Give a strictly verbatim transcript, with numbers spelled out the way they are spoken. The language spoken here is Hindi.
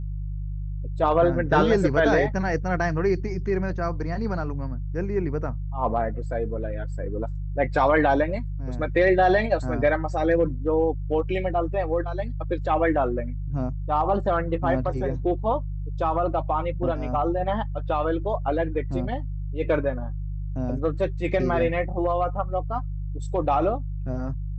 चावल हाँ, में जल्दी डालने से जल्दी बता, पहले। इतना इतना टाइम थोड़ी, इतनी इतनी देर में तो चावल बिरयानी बना लूंगा मैं, जल्दी जल्दी बता। हाँ भाई, तो सही बोला यार, सही बोला। लाइक चावल डालेंगे, हाँ। उसमें तेल डालेंगे, उसमें हाँ। गरम मसाले वो जो पोटली में डालते हैं वो डालेंगे, और फिर चावल डाल देंगे। हाँ। चावल सेवेंटी फाइव हाँ ठीक है। परसेंट कुक हो तो चावल का पानी पूरा हाँ। निकाल देना है, और चावल को अलग डेगची हाँ। में ये कर देना है। हाँ। मतलब चिकन ठीक है। मैरिनेट हुआ हुआ था हम लोग का, उसको डालो। हाँ।